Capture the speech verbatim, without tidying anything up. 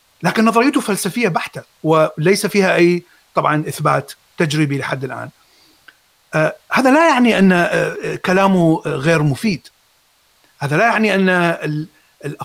لكن نظريته فلسفية بحتة وليس فيها أي طبعا إثبات تجريبي لحد الآن. آه هذا لا يعني أن آه كلامه غير مفيد، هذا لا يعني أن